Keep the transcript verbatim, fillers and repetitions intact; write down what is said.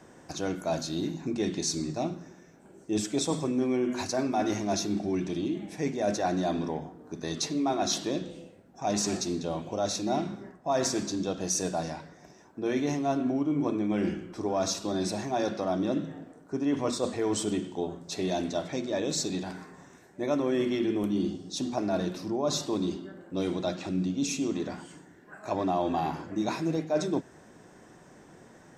사 절까지 함께 읽겠습니다. 예수께서 권능을 가장 많이 행하신 구울들이 회개하지 아니하므로 그때 책망하시되 화있을진저 고라시나 화있을진저 벳세다야 너에게 행한 모든 권능을 두로와 시돈에서 행하였더라면 그들이 벌써 베옷을 입고 제에 앉아 회개하였으리라. 내가 너에게 이르노니 심판날에 두로와 시돈이 너희보다 견디기 쉬우리라. 가버나움아 네가 하늘에까지 높